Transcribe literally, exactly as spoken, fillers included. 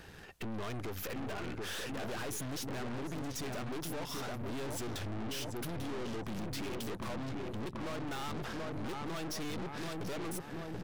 in neuen Gewändern. Ja, wir heißen nicht mehr Mobilität am Mittwoch, wir sind Studio Mobilität. Wir kommen mit neuen Namen, mit neuen Themen. Wir werden uns